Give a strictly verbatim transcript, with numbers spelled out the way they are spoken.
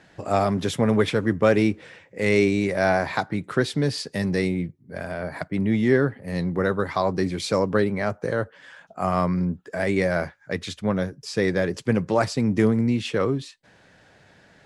Um, just want to wish everybody a uh, happy Christmas and a uh, happy New Year and whatever holidays you're celebrating out there. Um, I uh, I just want to say that it's been a blessing doing these shows.